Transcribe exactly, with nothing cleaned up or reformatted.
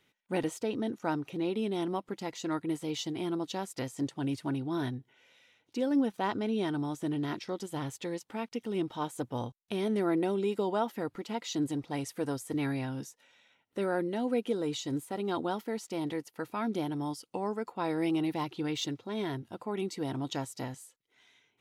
read a statement from Canadian animal protection organization Animal Justice in twenty twenty-one. Dealing with that many animals in a natural disaster is practically impossible, and there are no legal welfare protections in place for those scenarios. There are no regulations setting out welfare standards for farmed animals or requiring an evacuation plan, according to Animal Justice.